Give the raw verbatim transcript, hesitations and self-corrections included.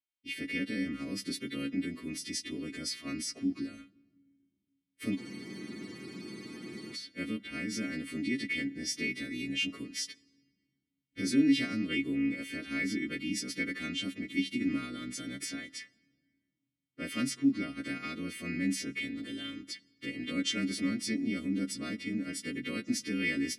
Ich verkehrte im Haus des bedeutenden Kunsthistorikers Franz Kugler. Von erwirbt Heise eine fundierte Kenntnis der italienischen Kunst. Persönliche Anregungen erfährt Heise überdies aus der Bekanntschaft mit wichtigen Malern seiner Zeit. Bei Franz Kugler hat er Adolf von Menzel kennengelernt, der in Deutschland des neunzehnten Jahrhunderts weithin als der bedeutendste Realist